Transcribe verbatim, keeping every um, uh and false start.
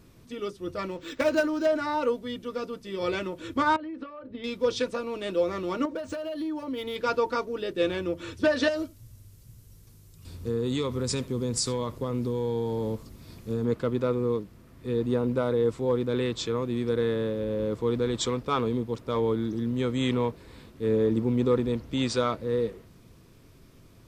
lo sfruttano e dello denaro qui gioca tutti oleno ma i sordi di coscienza non ne donano hanno essere gli uomini che tocca con le teneno special eh, io per esempio penso a quando eh, mi è capitato eh, di andare fuori da Lecce, no? Di vivere fuori da Lecce lontano. Io mi portavo il, il mio vino, eh, i pomidori di Pisa e